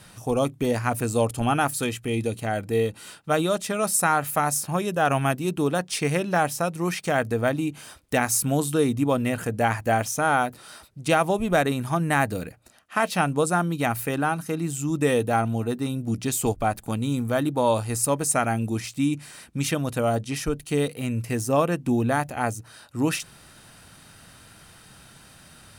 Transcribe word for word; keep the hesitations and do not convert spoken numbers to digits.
خوراک به هفت هزار تومان افزایش پیدا کرده و یا چرا سرفصل‌های درآمدی دولت چهل درصد رشد کرده ولی دستمزد و عیدی با نرخ ده درصد، جوابی برای اینها نداره. هرچند بازم میگم فعلا خیلی زوده در مورد این بودجه صحبت کنیم، ولی با حساب سرانگشتی میشه متوجه شد که انتظار دولت از رشد